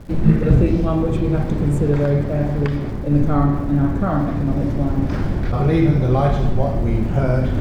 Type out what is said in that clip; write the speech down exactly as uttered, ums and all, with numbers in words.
The thing one which we have to consider very carefully in the current in our current economic climate. I believe in the light of what we've heard